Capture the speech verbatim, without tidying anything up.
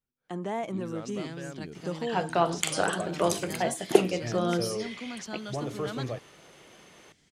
And there in the reviews, the hall had gone, so I had them both replaced. I think it goes like one of the first ones I